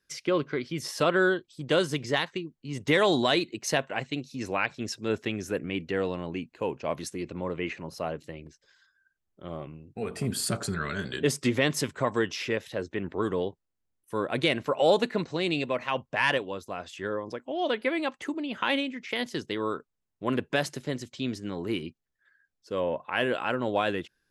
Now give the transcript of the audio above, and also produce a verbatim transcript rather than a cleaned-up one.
skilled. He's Sutter. He does exactly. He's Daryl Light, except I think he's lacking some of the things that made Daryl an elite coach. Obviously, at the motivational side of things. Um, well, the team sucks in their own end, dude. This defensive coverage shift has been brutal. For again, for all the complaining about how bad it was last year, I was like, "Oh, they're giving up too many high danger chances." They were one of the best defensive teams in the league, so I, I don't know why they